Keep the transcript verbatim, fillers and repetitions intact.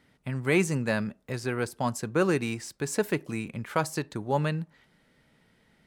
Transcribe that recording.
and raising them is a responsibility specifically entrusted to women.